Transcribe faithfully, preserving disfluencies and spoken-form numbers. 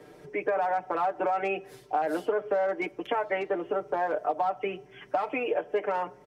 speaker आगा Faraz Durrani Nusrat sir की पुछा कई तो नुसरत सर अब्बासी काफ़ी अरसे खां